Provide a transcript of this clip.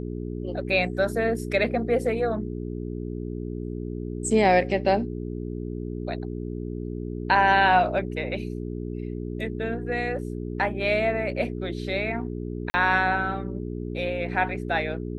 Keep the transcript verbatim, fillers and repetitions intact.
Ok, entonces, ¿querés que empiece yo? Sí, a ver qué tal. Bueno, ah, ok. Entonces, ayer escuché a eh, Harry Styles.